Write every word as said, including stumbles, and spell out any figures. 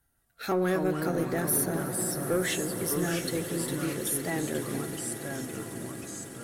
However, Kalidasa version is now taken to be the standard one.